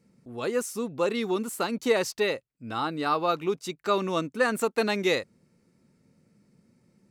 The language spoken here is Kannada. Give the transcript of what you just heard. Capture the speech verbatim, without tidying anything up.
ವಯಸ್ಸು ಬರೀ ಒಂದ್ ಸಂಖ್ಯೆ ಅಷ್ಟೇ. ನಾನ್ ಯಾವಾಗ್ಲೂ ಚಿಕ್ಕವ್ನು ಅಂತ್ಲೇ ಅನ್ಸತ್ತೆ ನಂಗೆ.